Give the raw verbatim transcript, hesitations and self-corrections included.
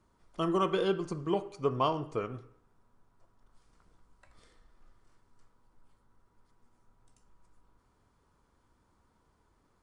I'm gonna be able to block the mountain.